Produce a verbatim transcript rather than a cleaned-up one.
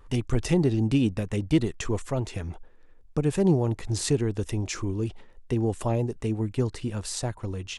They pretended indeed that they did it to affront him, but if anyone consider the thing truly, they will find that they were guilty of sacrilege